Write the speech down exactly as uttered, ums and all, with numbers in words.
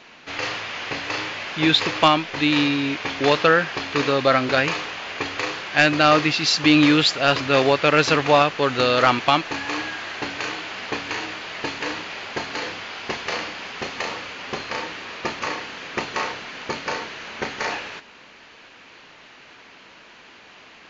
used to pump the water to the barangay, and now this is being used as the water reservoir for the ram pump.